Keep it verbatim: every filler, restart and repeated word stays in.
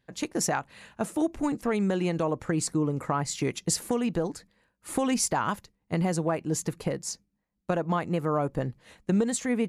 Check this out. A four point three million dollars preschool in Christchurch is fully built, fully staffed, and has a wait list of kids. But it might never open. The Ministry of